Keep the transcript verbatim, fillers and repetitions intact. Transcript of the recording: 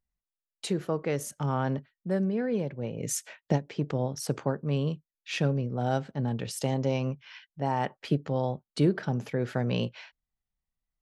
to focus on the myriad ways that people support me, show me love and understanding, that people do come through for me.